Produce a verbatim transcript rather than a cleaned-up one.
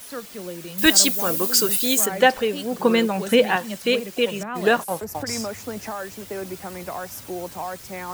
Petit point box-office, d'après vous, combien d'entrées a fait Ferris Bueller en France ?